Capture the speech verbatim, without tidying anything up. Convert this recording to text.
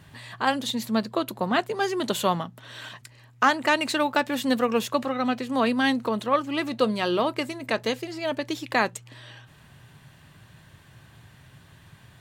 Άρα είναι το συναισθηματικό του κομμάτι μαζί με το σώμα. Αν κάνει, ξέρω εγώ, κάποιο νευρογλωσσικό προγραμματισμό ή mind control, δουλεύει το μυαλό και δίνει κατεύθυνση για να πετύχει κάτι.